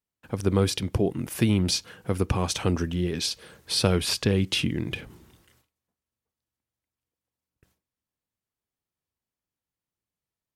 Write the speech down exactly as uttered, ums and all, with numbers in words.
of the most important themes of the past hundred years, so stay tuned.